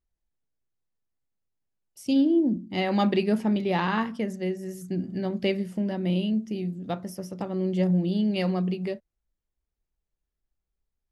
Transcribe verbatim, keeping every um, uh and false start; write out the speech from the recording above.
Sim, é uma briga familiar que às vezes n- não teve fundamento e a pessoa só estava num dia ruim, é uma briga.